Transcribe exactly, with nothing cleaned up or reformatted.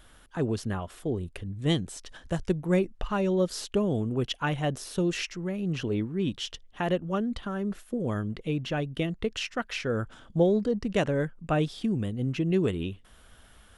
I was now fully convinced that the great pile of stone which I had so strangely reached had at one time formed a gigantic structure molded together by human ingenuity.